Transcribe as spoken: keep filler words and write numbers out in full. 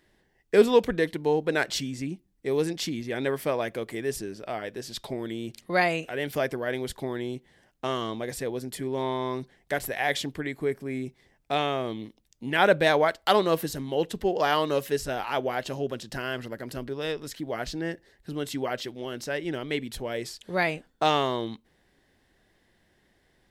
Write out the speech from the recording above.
It was a little predictable, but not cheesy. It wasn't cheesy. I never felt like, okay, this is, all right, this is corny. Right. I didn't feel like the writing was corny. Um, like I said, it wasn't too long. Got to the action pretty quickly. Um, not a bad watch. I don't know if it's a multiple. I don't know if it's a, I watch a whole bunch of times or like I'm telling people, hey, let's keep watching it. Because once you watch it once, I, you know, maybe twice. Right. Um,